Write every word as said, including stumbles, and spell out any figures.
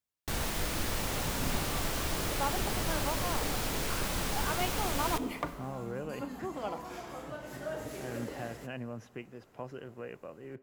Oh, really? And uh, can anyone speak this positively about you?